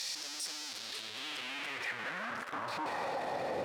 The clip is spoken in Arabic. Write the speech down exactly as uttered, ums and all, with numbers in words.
مثلا البنت اللي انت بتحبها